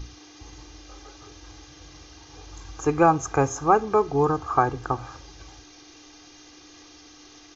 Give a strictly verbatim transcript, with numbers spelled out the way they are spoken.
Цыганская свадьба, город Харьков.